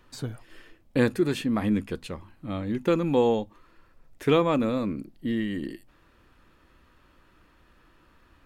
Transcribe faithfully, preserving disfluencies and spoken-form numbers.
있어요. 네, 뚜렷이 많이 느꼈죠. 어, 일단은 뭐 드라마는 이